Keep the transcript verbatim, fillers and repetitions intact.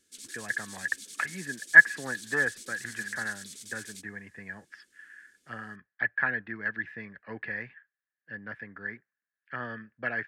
I feel like I'm like, he's an excellent this, but he just kind of doesn't do anything else. Um, I kind of do everything okay and nothing great. Um, but I